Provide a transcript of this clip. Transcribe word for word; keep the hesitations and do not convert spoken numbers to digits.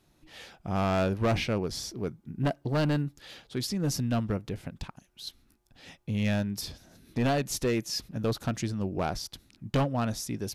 Uh, Russia was with Lenin. So we've seen this a number of different times. And the United States and those countries in the West don't want to see this